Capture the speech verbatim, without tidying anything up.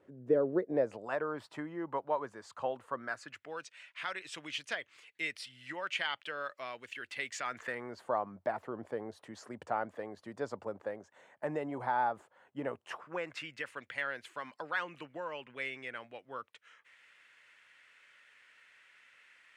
they're written as letters to you, but what was this, culled from message boards? How did, so we should say, it's your chapter uh, with your takes on things from bathroom things to sleep time things to discipline things. And then you have, you know, twenty different parents from around the world weighing in on what worked.